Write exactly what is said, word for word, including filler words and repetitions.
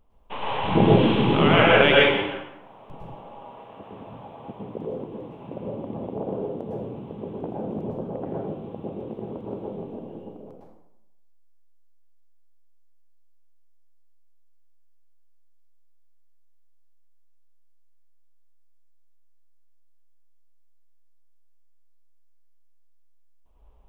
All right, thank you.